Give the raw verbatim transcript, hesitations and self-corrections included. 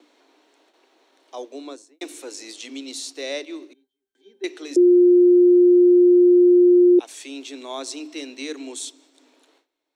algumas ênfases de ministério e de vida eclesiástica, a fim de nós entendermos